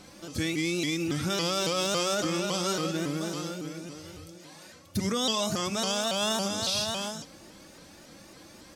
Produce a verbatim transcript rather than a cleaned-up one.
این هر من تو را همش